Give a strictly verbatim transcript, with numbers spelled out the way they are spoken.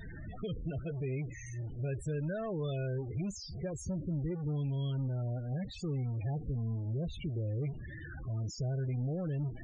not being. But uh, no, uh, he's got something big going on. Uh, actually happened yesterday on Saturday morning.